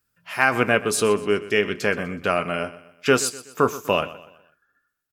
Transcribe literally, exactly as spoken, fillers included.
have an episode with David Tennant and Donna just for fun.